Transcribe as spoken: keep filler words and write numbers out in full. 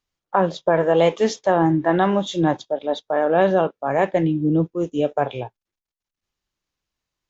Els pardalets estaven tan emocionats per les paraules del pare que ningú no podia parlar.